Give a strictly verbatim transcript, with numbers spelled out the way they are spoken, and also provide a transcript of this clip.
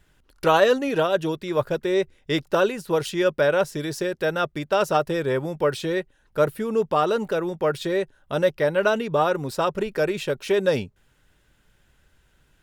ટ્રાયલની રાહ જોતી વખતે, એકતાલીસ વર્ષીય પેરાસિરિસે તેના પિતા સાથે રહેવું પડશે, કર્ફ્યુનું પાલન કરવું પડશે અને કેનેડાની બહાર મુસાફરી કરી શકશે નહીં.